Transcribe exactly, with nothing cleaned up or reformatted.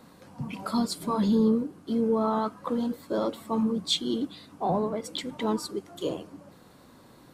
Because for him you are a grain field from which he always returns with gain.